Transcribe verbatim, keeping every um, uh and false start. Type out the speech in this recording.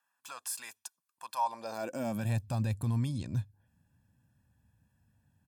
plötsligt, på tal om den här överhettande ekonomin.